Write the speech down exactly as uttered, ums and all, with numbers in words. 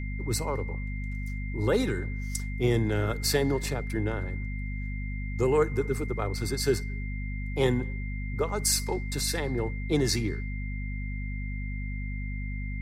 It was audible. Later, in uh, Samuel chapter nine, the Lord, that's what the Bible says. It says, and God spoke to Samuel in his ear.